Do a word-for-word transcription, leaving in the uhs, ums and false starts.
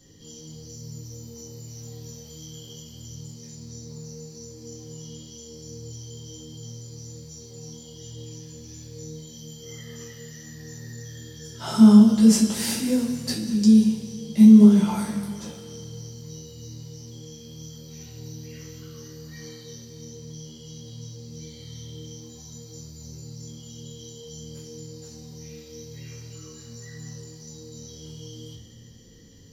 How does it feel to be in my heart?